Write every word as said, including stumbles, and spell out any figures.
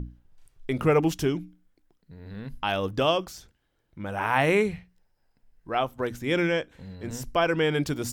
Incredibles two, mm-hmm. Isle of Dogs, Mirai, Ralph Breaks the Internet, mm-hmm. and Spider-Man Into the